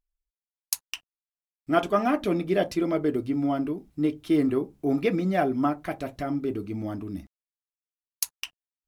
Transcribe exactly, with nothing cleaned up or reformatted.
Ng'ato ka ng'ato nigi ratiro mar bedo gi mwandu ne kendo onge minyal ma kata tam bedo gi mwandune.